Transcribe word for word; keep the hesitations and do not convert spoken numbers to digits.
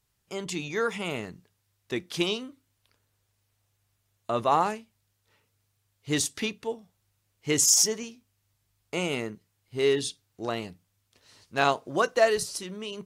into your hand the king of Ai, his people, his city, and his land. Now, what that is to mean